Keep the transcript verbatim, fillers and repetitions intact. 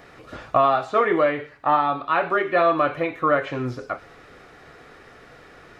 Uh, so anyway, um, I break down my paint corrections